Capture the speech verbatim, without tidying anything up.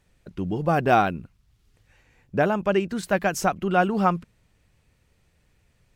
tubuh badan. Dalam pada itu, setakat Sabtu lalu, hampir